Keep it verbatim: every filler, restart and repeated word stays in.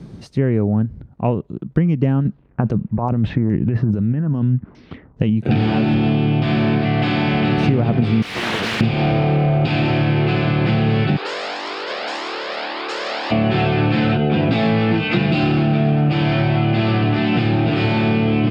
stereo one. I'll bring it down at the bottom so you're, this is the minimum that you can have. See what happens when you...